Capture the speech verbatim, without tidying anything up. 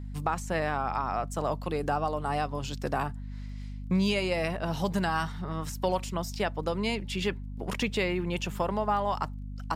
v base a, a celé okolie dávalo najavo, že teda nie je hodná v spoločnosti a podobne. Čiže určite ju niečo formovalo a, a